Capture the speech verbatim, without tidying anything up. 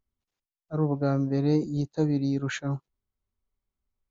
ari ubwa mbere yitabiriye irushanwa